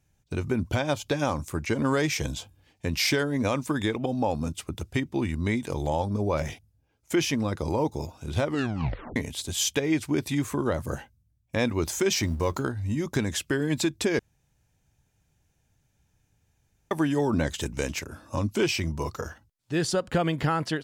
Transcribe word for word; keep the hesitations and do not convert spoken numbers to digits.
that have been passed down for generations and sharing unforgettable moments with the people you meet along the way. Fishing like a local is having an experience that stays with you forever. And with Fishing Booker, you can experience it too. Discover your next adventure on Fishing Booker. This upcoming concert